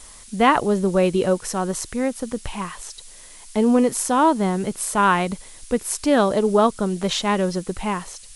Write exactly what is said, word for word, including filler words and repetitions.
That was the way the oak saw the spirits of the past, and when it saw them it sighed, but still it welcomed the shadows of the past.